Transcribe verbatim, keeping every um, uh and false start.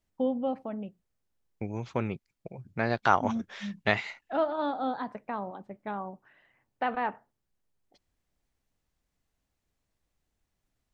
ฮูเวอร์โฟนิกหูโฟนิกโหน่าจะเก่า อืม นะเออเออเอออาจจะเก่าอาจจะเก่าแต่แบบ